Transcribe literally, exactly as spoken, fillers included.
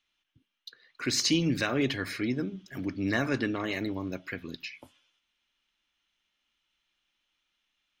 Christine valued her freedom and would never deny anyone their privilege.